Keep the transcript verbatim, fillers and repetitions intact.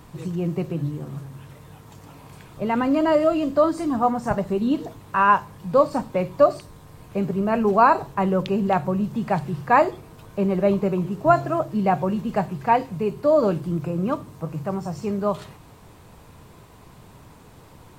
el siguiente periodo. En la mañana de hoy entonces nos vamos a referir a dos aspectos. En primer lugar, a lo que es la política fiscal en el veinte veinticuatro y la política fiscal de todo el quinquenio, porque estamos haciendo